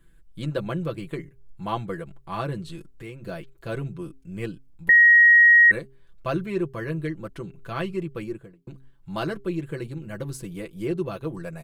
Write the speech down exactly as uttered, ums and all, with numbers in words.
இந்த மண் வகைகள் மாம்பழம், ஆரஞ்சு, தேங்காய், கரும்பு, நெல், வாழை போன்ற பல்வேறு பழங்கள் மற்றும் காய்கறி பயிர்களையும் மலர் பயிர்களையும் நடவு செய்ய ஏதுவாக உள்ளன.